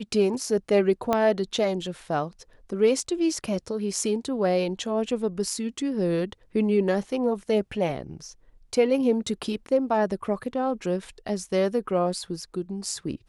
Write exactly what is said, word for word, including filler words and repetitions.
pretense that they required a change of veldt. The rest of his cattle he sent away in charge of a Basotho herd who knew nothing of their plans, telling him to keep them by the Crocodile Drift as there the grass was good and sweet.